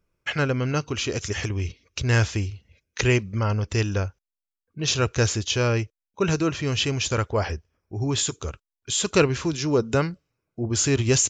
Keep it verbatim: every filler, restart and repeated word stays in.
إحنا لما بناكل شي أكلة حلوة، كنافة، كريب مع نوتيلا، نشرب كاسة شاي، كل هدول فيهم شي مشترك واحد وهو السكر. السكر بيفوت جوا الدم وبيصير يسري